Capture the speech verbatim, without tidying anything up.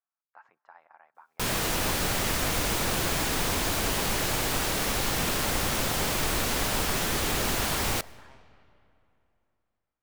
ตัดสินใจอะไรบางอย่าง